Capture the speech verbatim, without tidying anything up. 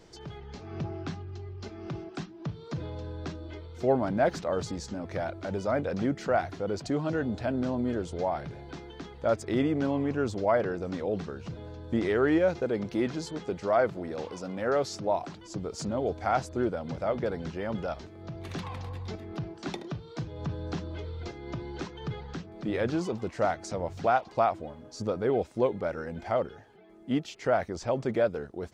For my next R C Snowcat, I designed a new track that is two hundred ten millimeters wide. That's eighty millimeters wider than the old version. The area that engages with the drive wheel is a narrow slot so that snow will pass through them without getting jammed up. The edges of the tracks have a flat platform so that they will float better in powder. Each track is held together with